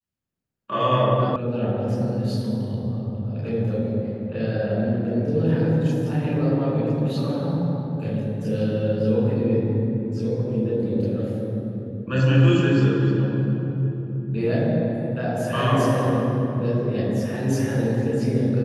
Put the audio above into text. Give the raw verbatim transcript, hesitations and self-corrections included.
اه. بقدر عامةً قشطة، جامد أوي. آآ من من ضمن الحاجات اللي شُفتها حلوة أوي وعجبتني بصراحة، كانت The Walking Dead The Walking Dead لو تعرفه. ما سمعتوش لسه بصراحة. بجد؟ لأ سحلني اه. سحلة بنت، بجد يعني سحلني سحلة بنت لذينة بجد.